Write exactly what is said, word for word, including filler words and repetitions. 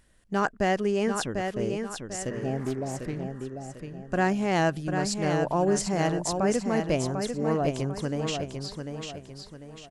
Not badly answered, Not badly answered, said Handy, laughing. But I have, you must know, always had, in spite of my band's warlike inclination.